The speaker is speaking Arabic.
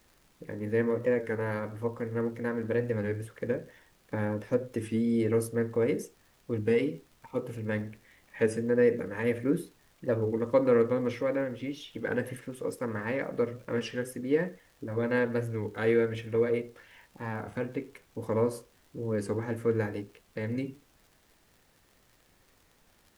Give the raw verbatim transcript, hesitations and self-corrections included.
يعني زي ما قلت لك انا بفكر ان انا ممكن اعمل براند ملابس وكده، فتحط فيه راس مال كويس والباقي احطه في البنك، بحيث ان انا يبقى معايا فلوس. لو لا قدر الله المشروع ده ممشيش يبقى انا في فلوس اصلا معايا اقدر امشي نفسي بيها. لو انا مزنوق، ايوه، مش اللي هو ايه، آه، افرتك وخلاص وصباح الفل عليك، فاهمني؟